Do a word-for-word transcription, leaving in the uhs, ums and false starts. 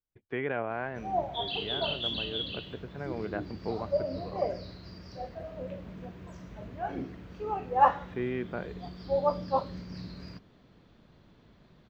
esté grabada en, de día, la mayor parte de la escena como que le hace un poco más corto. Sí, está bien.